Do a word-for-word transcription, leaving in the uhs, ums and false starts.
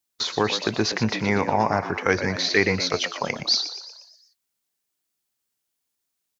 forced to discontinue all advertising stating such claims.